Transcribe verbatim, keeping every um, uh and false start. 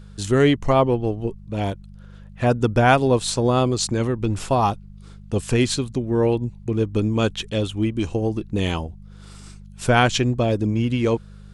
It's very probable that had the Battle of Salamis never been fought, the face of the world would have been much as we behold it now, fashioned by the mediocre